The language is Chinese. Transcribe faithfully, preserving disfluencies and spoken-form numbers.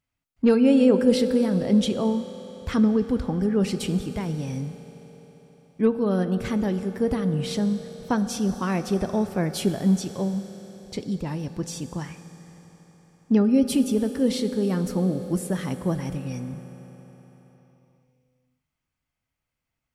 纽约也有各式各样的 N G O， 他们为不同的弱势群体代言。如果你看到一个哥大女生放弃华尔街的 offer 去了 N G O， 这一点也不奇怪。纽约聚集了各式各样从五湖四海过来的人。